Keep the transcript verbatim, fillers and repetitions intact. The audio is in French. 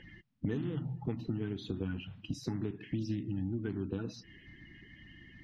Mais non, continua le sauvage, qui semblait puiser une nouvelle audace.